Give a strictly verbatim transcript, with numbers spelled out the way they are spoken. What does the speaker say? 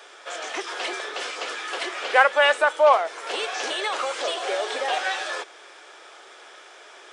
Gotta play S F four.